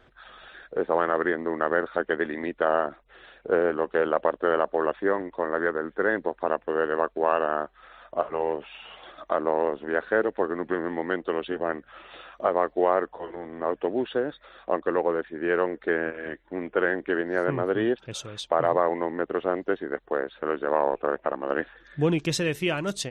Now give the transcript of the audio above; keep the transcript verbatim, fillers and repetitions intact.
estaban abriendo una verja que delimita eh, lo que es la parte de la población con la vía del tren, pues para poder evacuar a, a los a los viajeros, porque en un primer momento los iban a evacuar con un autobuses, aunque luego decidieron que un tren que venía de Madrid Eso es. paraba unos metros antes y después se los llevaba otra vez para Madrid. Bueno, ¿y qué se decía anoche?